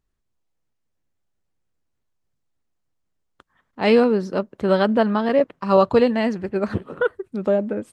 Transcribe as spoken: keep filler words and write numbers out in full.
ايوه بالظبط، تتغدى المغرب، هو كل الناس بتتغدى بتتغدى